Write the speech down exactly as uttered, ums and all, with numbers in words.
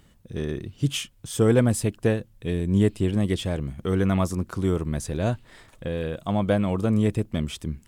e, hiç söylemesek de e, niyet yerine geçer mi? Öğle namazını kılıyorum mesela e, ama ben orada niyet etmemiştim.